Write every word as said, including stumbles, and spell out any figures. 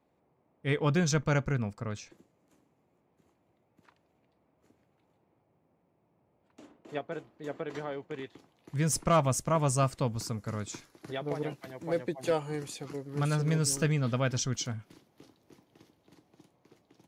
І один вже перепринув, коротше. Я, перед, я перебігаю вперед. Він справа, справа за автобусом, коротше. Я поняв, поняв, поняв. Ми підтягуємося. У мене мінус стаміна, давайте швидше.